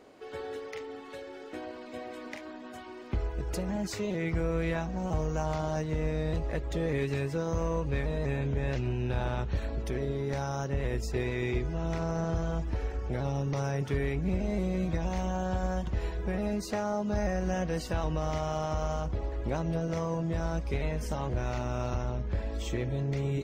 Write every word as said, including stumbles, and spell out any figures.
တန်းရှိကိုရောက်လာရင်အတွေ့အကြုံဆုံးမင်းမျက်နှာတွေ့ရတဲ့ချိန်မှာငါမိုင်းတွေ့ငင်ကဘယ်ရှောင်းမဲ့လက်တစ်ရှောင်းမှာငါမျက်လုံးများကဲဆောင်ကရွှေမင်းမီ